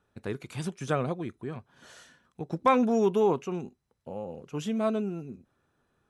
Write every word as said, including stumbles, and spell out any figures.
이렇게 계속 주장을 하고 있고요. 국방부도 좀 어, 조심하는